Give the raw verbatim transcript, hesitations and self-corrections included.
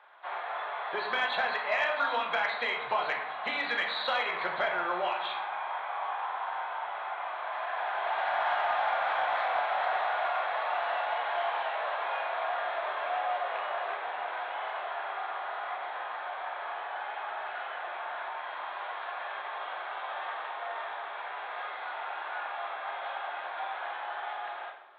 This match has everyone backstage buzzing. He is an exciting competitor to watch.